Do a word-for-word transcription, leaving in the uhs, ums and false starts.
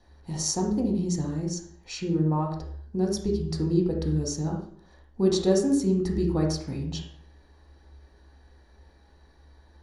"There's something in his eyes," she remarked, not speaking to me but to herself, "which doesn't seem to be quite strange."